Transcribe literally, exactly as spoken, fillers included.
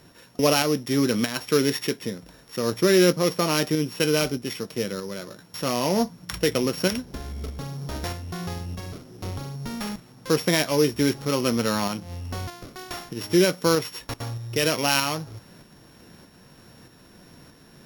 what I would do to master this chiptune. So it's ready to post on iTunes, send it out to DistroKid or whatever. So, take a listen. First thing I always do is put a limiter on. You just do that first, get it loud.